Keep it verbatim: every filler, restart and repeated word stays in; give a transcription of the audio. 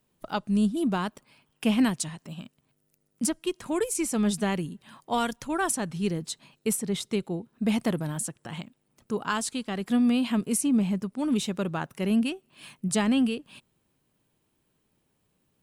अपनी ही बात कहना चाहते हैं, जबकि थोड़ी सी समझदारी और थोड़ा सा धीरज इस रिश्ते को बेहतर बना सकता है। तो आज के कार्यक्रम में हम इसी महत्वपूर्ण विषय पर बात करेंगे, जानेंगे